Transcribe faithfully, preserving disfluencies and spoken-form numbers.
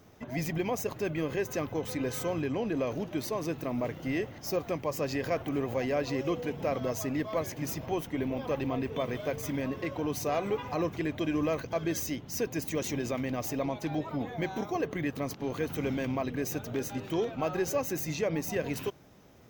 Visiblement, certains biens restent encore sur les sondes le long de la route sans être embarqués. Certains passagers ratent leur voyage et d'autres tardent à s'aligner parce qu'ils supposent que le montant demandé par les taximens est colossal alors que le taux de dollar a baissé. Cette situation les amène à se lamenter beaucoup. Mais pourquoi les prix des transports restent les mêmes malgré cette baisse du taux? M'adressant à ce sujet à M. Aristote.